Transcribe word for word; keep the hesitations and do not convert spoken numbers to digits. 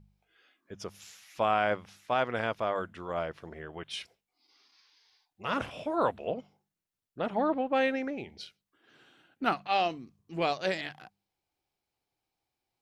It's a five, five and a half hour drive from here, which not horrible, not horrible by any means. No, um, well,